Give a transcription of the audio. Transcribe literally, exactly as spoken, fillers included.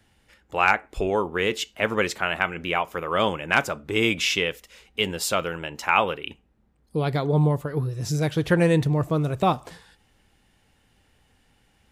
Black, poor, rich, everybody's kind of having to be out for their own. And that's a big shift in the Southern mentality. Well, I got one more for, ooh, this is actually turning into more fun than I thought.